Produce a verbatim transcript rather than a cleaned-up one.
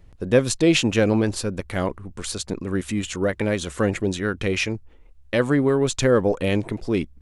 "The devastation, gentlemen," said the Count, who persistently refused to recognize the Frenchman's irritation. "Everywhere was terrible and complete.